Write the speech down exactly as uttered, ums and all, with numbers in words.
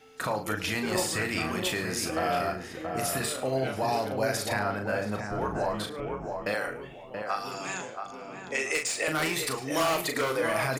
called Virginia City, which is uh, it's this old Wild West town in the in the boardwalks there. Uh, it, it's and I used to love to go there. It had